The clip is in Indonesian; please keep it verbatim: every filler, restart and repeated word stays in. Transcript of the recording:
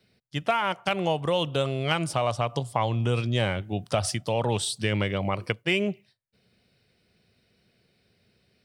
Kita akan ngobrol dengan salah satu foundernya, Gupta Sitorus. Dia yang megang marketing.